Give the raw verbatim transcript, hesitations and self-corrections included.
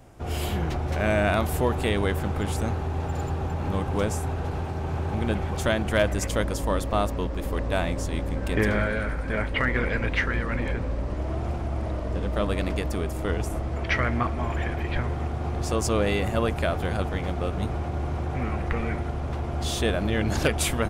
uh, I'm four K away from Pushta, northwest. I'm gonna try and drive this truck as far as possible before dying, so you can get yeah, to it. Yeah, yeah, yeah. Try and get it in a tree or anything. Then they're probably gonna get to it first. Try and map mark it if you can. There's also a helicopter hovering above me. Oh, brilliant. Shit, I'm near another truck.